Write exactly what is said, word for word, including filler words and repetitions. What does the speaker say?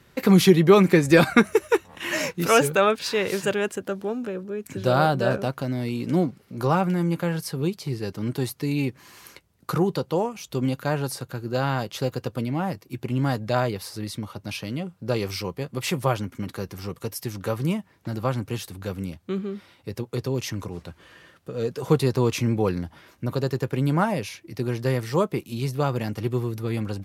Как ему еще ребенка сделать? Просто вообще, и взорвется эта бомба, и будет тяжело. Да, да, так оно и... Ну, главное, мне кажется, выйти из этого. Ну, то есть ты... Круто то, что, мне кажется, когда человек это понимает и принимает, да, я в созависимых отношениях, да, я в жопе. Вообще важно понимать, когда ты в жопе. Когда ты стоишь в говне, надо важно понять, что ты в говне. Угу. Это, это очень круто. Это, хоть и это очень больно. Но когда ты это принимаешь, и ты говоришь, да, я в жопе, и есть два варианта. Либо вы вдвоем разбираетесь,